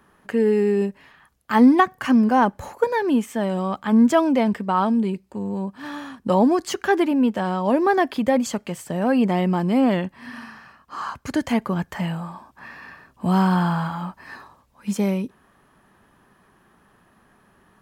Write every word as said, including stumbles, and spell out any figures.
그 안락함과 포근함이 있어요. 안정된 그 마음도 있고 너무 축하드립니다. 얼마나 기다리셨겠어요, 이 날만을. 아, 뿌듯할 것 같아요. 와, 이제